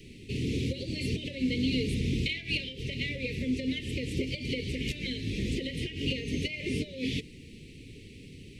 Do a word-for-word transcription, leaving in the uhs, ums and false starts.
We're always following the news. Area after area, from Damascus to Idlib to Hama to Latakia to Deir ez-Zor.